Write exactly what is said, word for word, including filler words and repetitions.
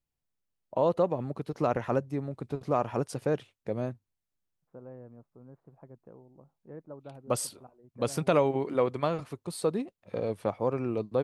اه طبعا ممكن تطلع الرحلات دي، وممكن تطلع رحلات سفاري كمان. سلام يا اسطى، نفسي في الحاجات دي أوي والله، يا ريت لو دهب يا اسطى بس بالله عليك، يا بس انت لهوي. لو لو دماغك في القصة دي، آه، في حوار الدايفنج